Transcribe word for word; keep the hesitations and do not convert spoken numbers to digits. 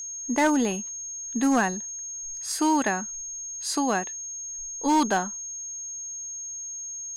دولة دول صورة صور أوضة